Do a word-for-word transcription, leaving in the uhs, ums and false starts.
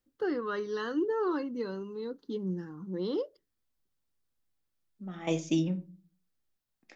Estoy bailando. Ay, Dios mío, ¿quién la ve? Mae, sí.